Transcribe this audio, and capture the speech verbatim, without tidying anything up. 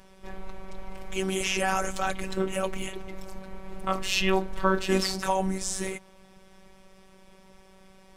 Give me a shout if I can help you. I'm Shield Purchase. You can call me Z.